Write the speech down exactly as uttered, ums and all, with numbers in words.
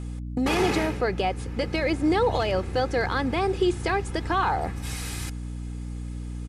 Manager forgets that there is no oil filter on, then he starts the car.